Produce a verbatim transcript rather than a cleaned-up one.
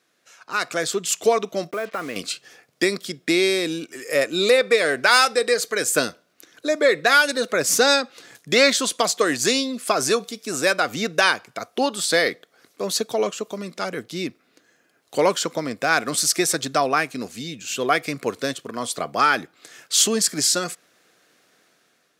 Ah, Clécio, eu discordo completamente. Tem que ter é, liberdade de expressão. Liberdade de expressão, deixa os pastorzinhos fazer o que quiser da vida, que tá tudo certo. Então você coloca o seu comentário aqui. Coloque o seu comentário. Não se esqueça de dar o like no vídeo. Seu like é importante para o nosso trabalho. Sua inscrição é